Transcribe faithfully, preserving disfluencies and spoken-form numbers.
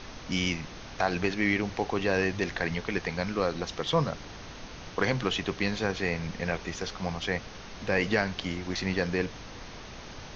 y tal vez vivir un poco ya de, del cariño que le tengan lo, las personas. Por ejemplo, si tú piensas en, en artistas como, no sé, Daddy Yankee, Wisin y Yandel,